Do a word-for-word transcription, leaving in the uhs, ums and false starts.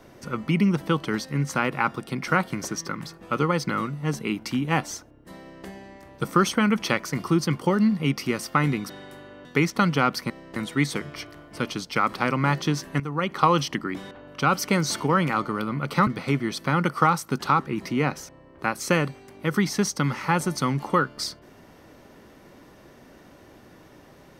of beating the filters inside applicant tracking systems, otherwise known as A T S. The first round of checks includes important A T S findings based on JobScan's research, such as job title matches and the right college degree. JobScan's scoring algorithm accounts for behaviors found across the top A T S. That said, every system has its own quirks.